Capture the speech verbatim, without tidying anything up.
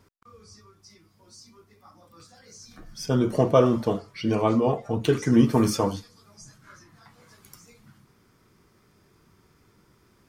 Ça ne prend pas longtemps, généralement en quelques minutes on est servi.